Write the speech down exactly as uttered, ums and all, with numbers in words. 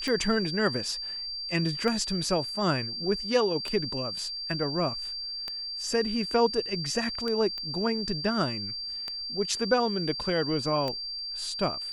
Butcher turned nervous, and dressed himself fine, with yellow kid gloves and a ruff. Said he felt it exactly like going to dine, which the bellman declared was all stuff.